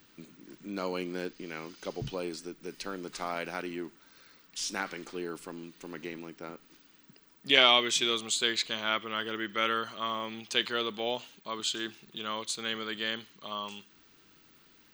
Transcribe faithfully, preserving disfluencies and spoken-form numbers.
knowing that, you know, a couple plays that, that turn the tide? How do you snap and clear from, from a game like that? Yeah, obviously those mistakes can happen. I got to be better. Um, take care of the ball. Obviously, you know, it's the name of the game. Um,